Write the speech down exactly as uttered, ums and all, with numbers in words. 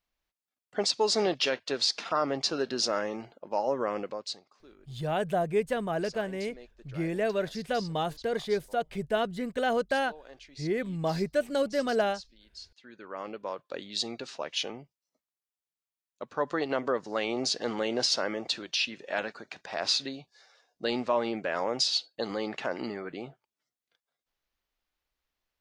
Principles and objectives common to the design of all roundabouts include या जागेच्या मालकाने गेल्या वर्षीचा मास्टर शेफचा खिताब जिंकला होता. हे माहीतच नव्हते मला. through the roundabout by using deflection, appropriate number of lanes and lane assignment to achieve adequate capacity, lane volume balance, and lane continuity.